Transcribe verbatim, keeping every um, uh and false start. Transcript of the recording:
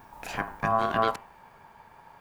ครับอันนี้อันนี้